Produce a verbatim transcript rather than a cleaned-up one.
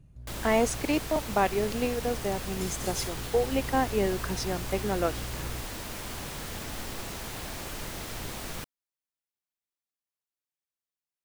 Ha escrito varios libros de administración pública y educación tecnológica.